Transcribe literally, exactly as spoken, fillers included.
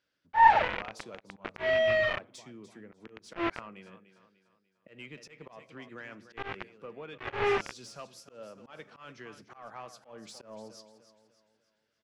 Last you like a month. Maybe you need to buy two if you're going to really start pounding it. And you can take about three grams daily. But what it does is it just helps the mitochondria as the powerhouse of all your cells.